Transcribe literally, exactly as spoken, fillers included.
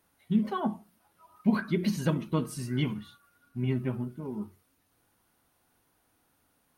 Então, por que precisamos de todos esses livros? O menino perguntou.